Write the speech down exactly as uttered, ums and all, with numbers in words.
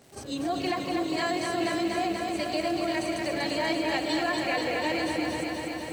Y no que las comunidades solamente se queden con las externalidades negativas de albergar el